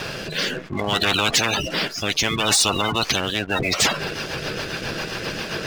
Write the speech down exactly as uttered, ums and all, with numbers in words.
معادلات حاکم بر سالن را تغییر دهید.